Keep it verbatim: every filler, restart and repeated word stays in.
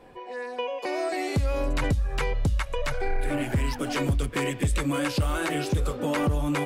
Ты не веришь, почему-то переписки мои шаришь. Ты как Пуаро,